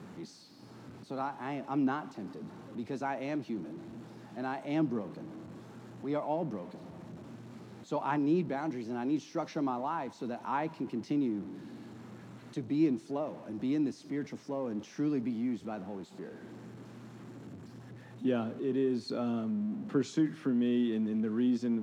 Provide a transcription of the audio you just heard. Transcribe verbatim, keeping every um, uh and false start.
So I, I, I'm not tempted because I am human and I am broken. We are all broken. So I need boundaries and I need structure in my life so that I can continue to be in flow and be in this spiritual flow and truly be used by the Holy Spirit. Yeah, it is um, pursuit for me, and, and the reason